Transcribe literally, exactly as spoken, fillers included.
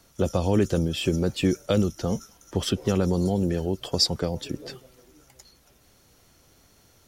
La parole est à Monsieur Mathieu Hanotin, pour soutenir l'amendement numéro trois cent quarante-huit.